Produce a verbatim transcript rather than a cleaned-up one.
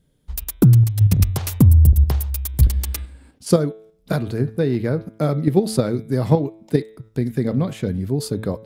So that'll do. There you go. Um, you've also, the whole th big thing I've not shown you, you've also got